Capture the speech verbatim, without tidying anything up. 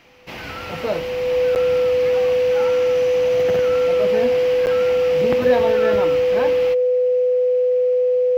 আচ্ছা, জুম করে আমার নাম, হ্যাঁ?